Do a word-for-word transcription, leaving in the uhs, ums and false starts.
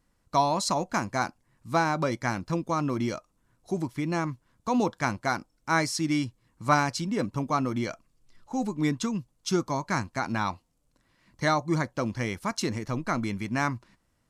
có sáu cảng cạn và bảy cảng thông quan nội địa. Khu vực phía Nam có một cảng cạn I C D và chín điểm thông quan nội địa. Khu vực miền Trung chưa có cảng cạn nào. Theo quy hoạch tổng thể phát triển hệ thống cảng biển Việt Nam,